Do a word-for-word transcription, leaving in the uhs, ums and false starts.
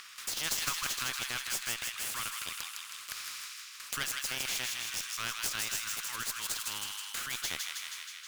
It's just how much time you have to spend in front of people. Presentations, Bible studies, and of course, most of all, preaching.